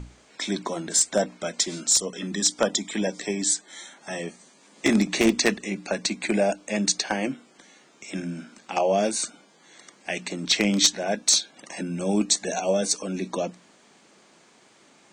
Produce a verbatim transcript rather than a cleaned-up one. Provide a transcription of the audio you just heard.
click on the start button. So in this particular case, I've indicated a particular end time in hours. I can change that and note the hours only go up